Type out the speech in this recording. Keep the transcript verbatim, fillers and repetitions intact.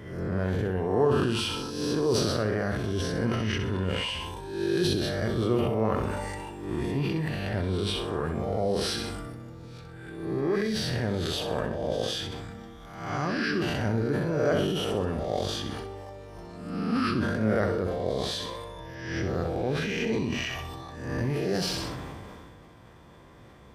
I'm hearing orders. It looks like activists and entrepreneurs. This is episode one. Green Canada's foreign policy. What is Canada's foreign policy? How should Canada enact its foreign policy? Who should enact the policy? Should that policy change? And yes,